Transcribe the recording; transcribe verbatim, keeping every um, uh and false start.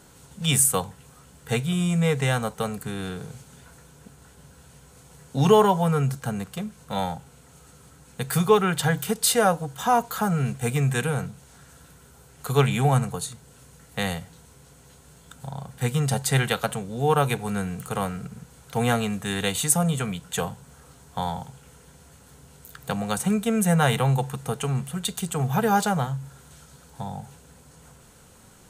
있어. 백인에 대한 어떤 그 우러러보는 듯한 느낌? 어. 그거를 잘 캐치하고 파악한 백인들은 그걸 이용하는 거지. 예. 어, 백인 자체를 약간 좀 우월하게 보는 그런 동양인들의 시선이 좀 있죠. 어. 뭔가 생김새나 이런 것부터 좀 솔직히 좀 화려하잖아. 어.